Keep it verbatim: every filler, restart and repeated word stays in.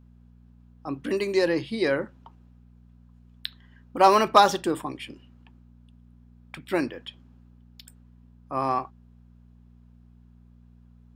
I'm printing the array here, but I want to pass it to a function to print it. Uh,